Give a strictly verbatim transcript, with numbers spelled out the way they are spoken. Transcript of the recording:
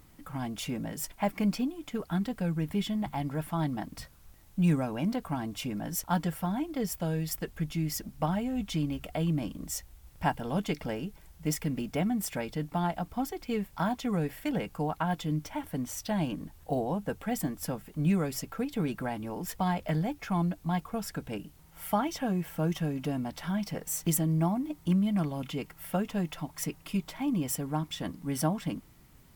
Endocrine tumours have continued to undergo revision and refinement. Neuroendocrine tumours are defined as those that produce biogenic amines. Pathologically, this can be demonstrated by a positive argyrophilic or argentaphin stain, or the presence of neurosecretory granules by electron microscopy. Phytophotodermatitis is a non-immunologic phototoxic cutaneous eruption resulting